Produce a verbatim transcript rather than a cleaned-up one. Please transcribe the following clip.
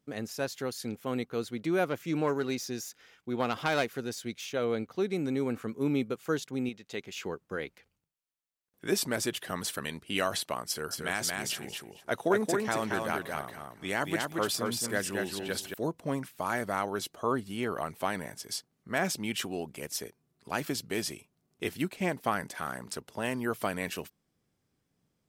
Ancestros Sinfónicos. We do have a few more releases we want to highlight for this week's show, including the new one from Umi, but first we need to take a short break. This message comes from N P R sponsor, Mass, Mass Mutual. Mutual. According, According to calendar dot com, the average, the average person, person schedules just four point five hours per year on finances. Mass Mutual gets it. Life is busy. If you can't find time to plan your financial